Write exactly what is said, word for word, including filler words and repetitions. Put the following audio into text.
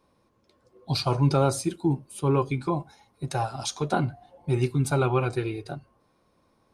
Oso arrunta da zirku, zoologiko eta, askotan, medikuntza laborategietan.